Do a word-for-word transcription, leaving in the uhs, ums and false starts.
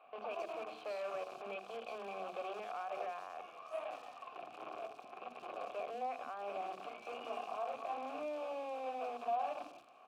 And take a picture with Nikki and Minnie getting their autographs. Getting their autographs. Autographs.